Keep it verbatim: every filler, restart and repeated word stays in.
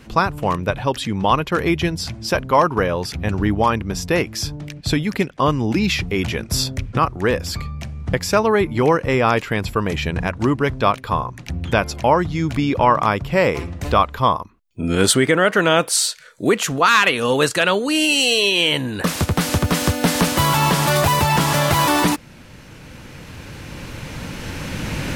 platform that helps you monitor agents, set guardrails, and rewind mistakes, so you can unleash agents, not risk. Accelerate your A I transformation at Rubrik dot com. That's R U B R I K dot com. This week in Retronauts, which Wario is gonna win?